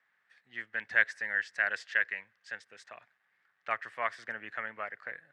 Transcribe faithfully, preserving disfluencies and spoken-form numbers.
You've been texting or status checking since this talk. Doctor Fox is going to be coming by to clear.